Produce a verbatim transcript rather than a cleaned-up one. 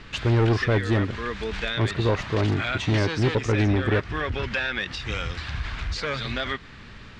что они разрушают землю. Он сказал, что они причиняют непоправимый вред.